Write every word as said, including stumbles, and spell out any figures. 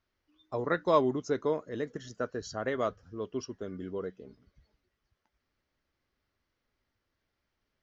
Aurrekoa burutzeko elektrizitate sare bat lotu zuten Bilborekin.